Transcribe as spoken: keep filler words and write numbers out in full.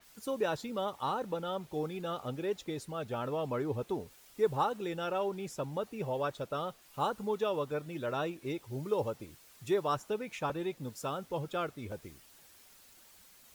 ઓગણીસો બ્યાશીમાં આર બનામ કોનીના અંગ્રેજ કેસમાં જાણવા મળ્યું હતું કે ભાગ લેનારાઓની સંમતિ હોવા છતાં હાથમોજા વગરની લડાઈ એક હુમલો હતી જે વાસ્તવિક શારીરિક નુકસાન પહોંચાડતી હતી.